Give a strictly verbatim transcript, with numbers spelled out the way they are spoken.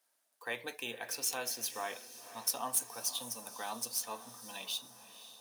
Craig McGee exercised his right not to answer questions on the grounds of self-incrimination.